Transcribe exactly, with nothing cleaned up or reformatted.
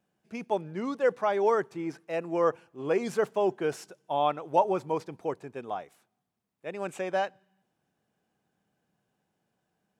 People knew their priorities and were laser focused on what was most important in life. Anyone say that?